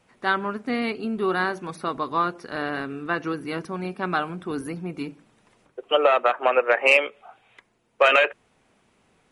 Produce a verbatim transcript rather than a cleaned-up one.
در مورد این دوره از مسابقات و جزئیات اون یکم برامون توضیح میدی؟ بسم الله الرحمن الرحیم. با عنایت